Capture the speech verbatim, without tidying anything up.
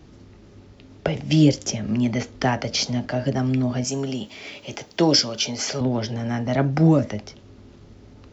Поверьте, мне достаточно, когда много земли. Это тоже очень сложно, надо работать.